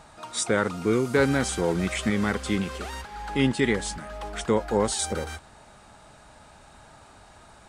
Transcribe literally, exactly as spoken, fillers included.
Старт был дан на солнечной Мартинике. Интересно, что остров